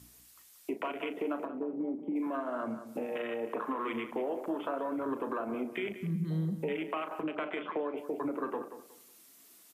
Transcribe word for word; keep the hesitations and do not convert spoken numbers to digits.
Υπάρχει έτσι ένα παγκόσμιο κύμα ε, τεχνολογικό που σαρώνει όλο τον πλανήτη. Mm-hmm. Ε, υπάρχουν κάποιες χώρες που έχουν πρωτοπορία